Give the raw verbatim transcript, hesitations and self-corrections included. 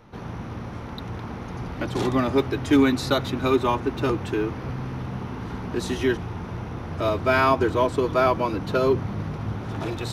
That's what we're going to hook the two inch suction hose off the tote to. This is your uh, valve. There's also a valve on the tote. You can just